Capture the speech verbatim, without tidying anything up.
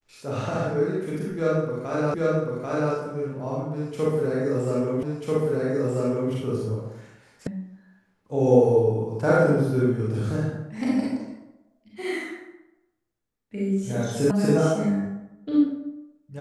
İşte öyle kötü bir anı bak. Hala bir anı bak. Hala hatırlıyorum. Abim beni çok felaket azarlamış. Beni çok felaket azarlamış o zaman. O tertemiz dövüyordu. Yani Değişik. sen, sen, Yanlış ya.